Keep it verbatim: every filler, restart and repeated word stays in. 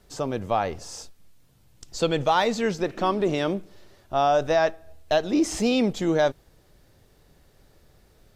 some advice. Some advisors that come to him uh, that at least seem to have